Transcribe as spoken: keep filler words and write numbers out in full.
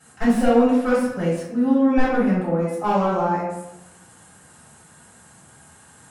And so, in the first place, we will remember him, boys, all our lives.